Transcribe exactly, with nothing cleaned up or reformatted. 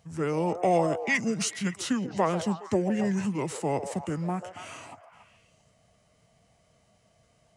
været, og E U's direktiv var altså dårlige nyheder for, for Danmark.